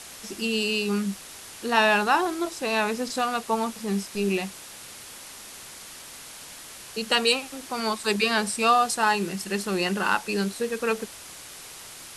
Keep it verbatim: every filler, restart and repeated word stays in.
Y la verdad, no sé, a veces solo me pongo sensible. Y también como soy bien ansiosa y me estreso bien rápido, entonces yo creo que